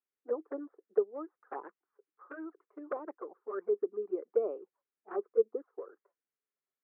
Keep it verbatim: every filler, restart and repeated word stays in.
Milton's divorce tracts proved too radical for his immediate day, as did this work.